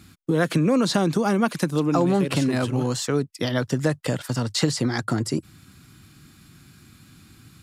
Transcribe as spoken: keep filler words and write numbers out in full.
ولكن نونو سانتو أنا ما كنت أنتظر أو ممكن يا أبو سعود يعني لو تتذكر فترة تشيلسي مع كونتي